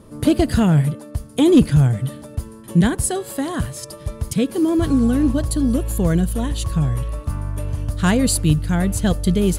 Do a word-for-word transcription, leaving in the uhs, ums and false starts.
Pick a card, any card. Not so fast. Take a moment and learn what to look for in a flashcard. Higher speed cards help today's